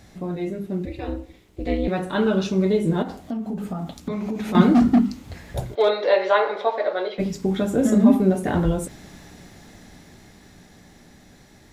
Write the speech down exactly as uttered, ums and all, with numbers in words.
vorlesen von Büchern, die der jeweils andere schon gelesen hat. Und gut fand. Und gut fand. Und äh, wir sagen im Vorfeld aber nicht, welches Buch das ist, mhm. und hoffen, dass der andere es